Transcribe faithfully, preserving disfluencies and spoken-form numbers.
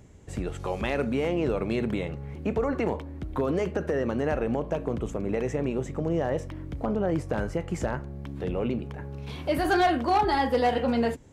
Comer bien y dormir bien. Y por último, conéctate de manera remota con tus familiares y amigos y comunidades cuando la distancia quizá te lo limita. Estas son algunas de las recomendaciones